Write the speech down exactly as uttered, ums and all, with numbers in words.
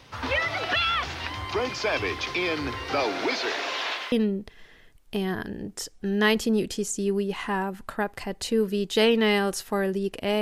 You're the best! Fred Savage in The Wizard. In and nineteen U T C, we have Crabcat two v J Nails for League A.